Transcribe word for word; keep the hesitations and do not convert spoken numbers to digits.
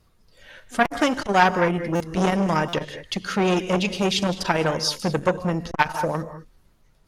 Franklin collaborated with B N Logic to create educational titles for the Bookman platform.